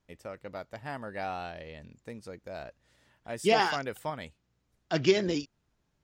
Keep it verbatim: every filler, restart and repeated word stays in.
They talk about the hammer guy and things like that. I still yeah. find it funny. Again, they